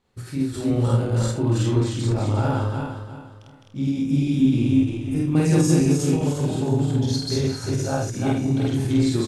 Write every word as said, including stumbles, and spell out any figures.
fiz uma psicologia hospitalar, e, e, mas eu sei que eu sou uma pessoa muito dispersa, é muito difícil